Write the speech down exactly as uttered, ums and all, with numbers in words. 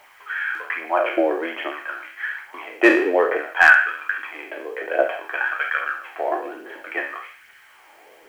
looking much more regionally than we didn't work in the past, but we continue to look at that to look at how the government reform and begin